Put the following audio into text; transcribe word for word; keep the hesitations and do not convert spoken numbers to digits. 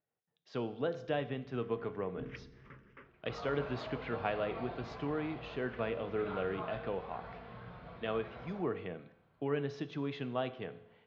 So let's dive into the book of Romans. I started the scripture highlight with a story shared by Elder Larry Echo Hawk. Now, if you were him, or in a situation like him,